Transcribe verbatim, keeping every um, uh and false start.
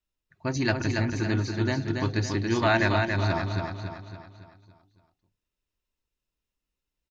quasi la presenza dello studente potesse giovare all'accusato.